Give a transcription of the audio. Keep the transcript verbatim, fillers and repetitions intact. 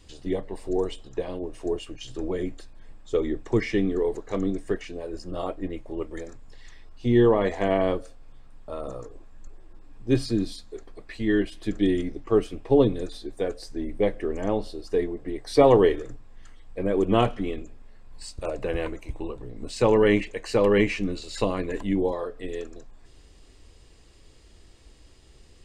which is the upper force, the downward force, which is the weight. So you're pushing, you're overcoming the friction. That is not in equilibrium. Here I have, uh, this is appears to be the person pulling this. If that's the vector analysis, they would be accelerating, and that would not be in uh, dynamic equilibrium. Acceleration, acceleration is a sign that you are in